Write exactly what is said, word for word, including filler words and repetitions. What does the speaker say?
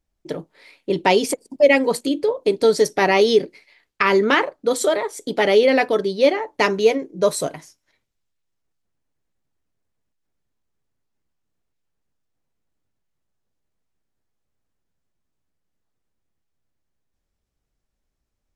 El país es súper angostito, entonces para ir al mar dos horas y para ir a la cordillera también dos horas.